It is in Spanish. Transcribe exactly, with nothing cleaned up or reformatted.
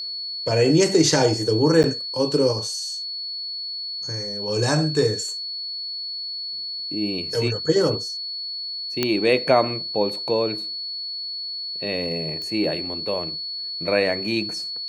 Para Iniesta y Xavi, ¿se te ocurren otros eh, volantes Y sí, europeos? sí, Beckham, Paul Scholes, eh, sí, hay un montón. Ryan Giggs.